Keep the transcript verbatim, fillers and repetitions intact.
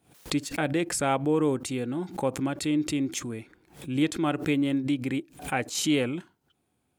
Tich adek saa aboro otieno koth matin tin chwe. Liet mar piny en digri achiel